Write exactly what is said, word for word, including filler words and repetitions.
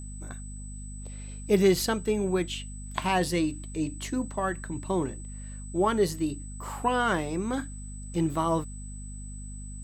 It is something which has a, a two-part component. One is the crime involved